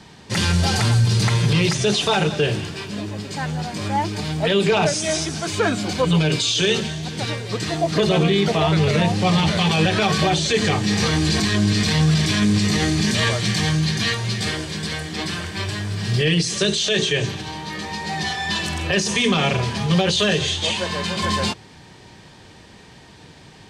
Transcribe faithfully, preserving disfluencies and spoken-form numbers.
Miejsce czwarte. Elgast. Numer trzy. Hodowli pan, pana, pana Lecha Błaszczyka. Miejsce trzecie. Espimar, numer sześć.